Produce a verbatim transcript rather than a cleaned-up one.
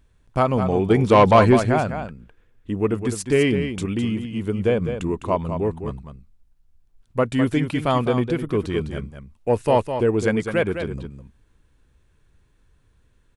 Panel mouldings are by his hand. He would have disdained to leave even them to a common workman. But do you think he found any difficulty in them, or thought there was any credit in them?